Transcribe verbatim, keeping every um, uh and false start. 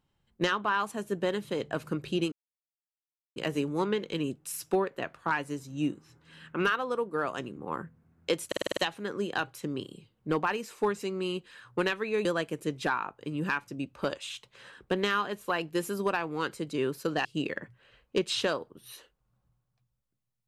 Now Biles has the benefit of competing as a woman in a sport that prizes youth. I'm not a little girl anymore. It's definitely up to me. Nobody's forcing me. Whenever you feel like it's a job and you have to be pushed. But now it's like, this is what I want to do, so that here. It shows.